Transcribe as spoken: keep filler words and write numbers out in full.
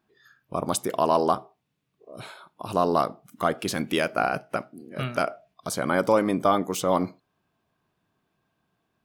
varmasti alalla, alalla kaikki sen tietää, että, mm. että asianajatoimintaan, kun se on